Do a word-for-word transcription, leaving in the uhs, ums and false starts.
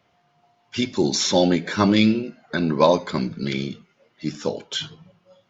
People saw me coming and welcomed me, he thought.